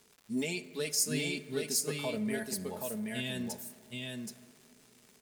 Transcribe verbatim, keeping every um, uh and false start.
Nate Blakesley wrote this book called American Wolf. And, and